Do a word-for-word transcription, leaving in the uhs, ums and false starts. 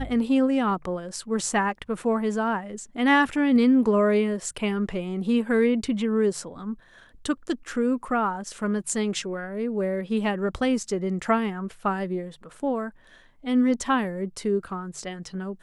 and Heliopolis were sacked before his eyes, and after an inglorious campaign he hurried to Jerusalem, took the true cross from its sanctuary, where he had replaced it in triumph five years before, and retired to Constantinople.